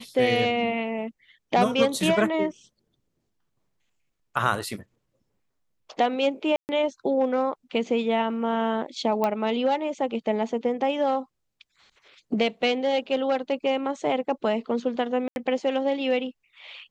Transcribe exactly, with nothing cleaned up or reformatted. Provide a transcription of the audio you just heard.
Este, no, no, también si supieras que... tienes, Ajá, decime. también tienes uno que se llama shawarma libanesa, que está en la setenta y dos. Depende de qué lugar te quede más cerca, puedes consultar también el precio de los delivery.